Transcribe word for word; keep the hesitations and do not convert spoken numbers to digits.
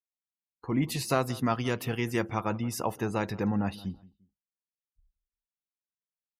Politisch sah sich Maria Theresia Paradis auf der Seite der Monarchie.